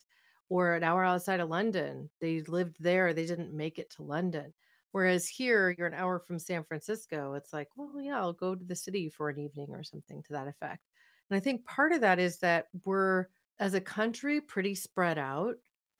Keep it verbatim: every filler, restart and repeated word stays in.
or an hour outside of London. They lived there. They didn't make it to London. Whereas here, you're an hour from San Francisco. It's like, well, yeah, I'll go to the city for an evening or something to that effect. And I think part of that is that we're, as a country, pretty spread out.